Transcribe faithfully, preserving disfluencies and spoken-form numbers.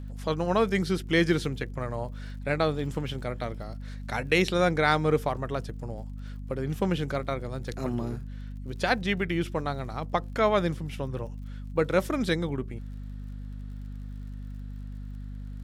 First one of the things is plagiarism check பண்ணணும். ரெண்டாவது information கரெக்டாக இருக்கா. கடைசியில் தான் கிராமர் ஃபார்மேட்லாம் செக் பண்ணுவோம். பட் இன்ஃபர்மேஷன் கரெக்டாக இருக்கா தான் செக் பண்ணுவோம். இப்போ சாட் ஜிபிடி யூஸ் பண்ணாங்கன்னா பக்காவாக அந்த இன்ஃபர்மேஷன் வந்துடும். பட் ரெஃபரன்ஸ் எங்கே கொடுப்பீங்க?